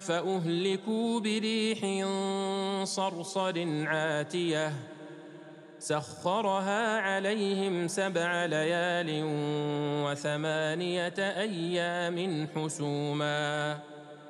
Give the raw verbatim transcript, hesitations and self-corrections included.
فأهلكوا بريح صرصر عاتية سخرها عليهم سبع ليال وثمانية أيام حسوما